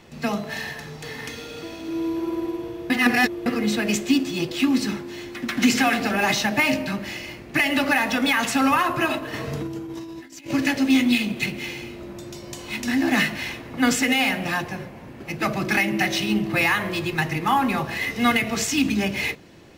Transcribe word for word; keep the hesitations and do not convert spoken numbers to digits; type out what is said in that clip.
Me ne con i suoi vestiti, è chiuso. Di solito lo lascia aperto. Prendo coraggio, mi alzo, lo apro. Non si è portato via niente. Ma allora non se n'è andato. E dopo trentacinque anni di matrimonio non è possibile.